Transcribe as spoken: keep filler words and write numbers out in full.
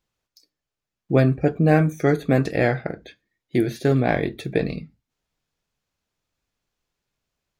When Putnam first met Earhart, he was still married to Binnie.